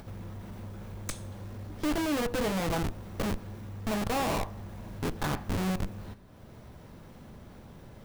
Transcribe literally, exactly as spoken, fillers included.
พี่ก็ไม่รู้เป็นยังไงมันมันก็